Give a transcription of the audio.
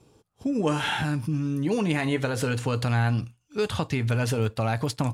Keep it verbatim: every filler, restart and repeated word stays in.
Hú, jó néhány évvel ezelőtt volt, talán öt-hat évvel ezelőtt találkoztam,